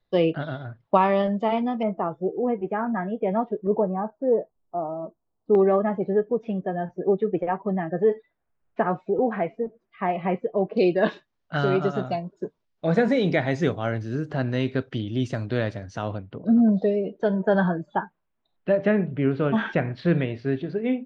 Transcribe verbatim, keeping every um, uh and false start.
所以嗯嗯嗯，华人在那边找食物会比较难一点哦。就如果你要吃呃猪肉那些就是不清真的食物就比较困难，可是找食物还是还还是 OK 的，所以就是这嗯嗯嗯，样子。我相信应该还是有华人，只是他那个比例相对来讲少很多了。嗯，对，真真的很少但这样，比如说啊。想吃美食，就是因为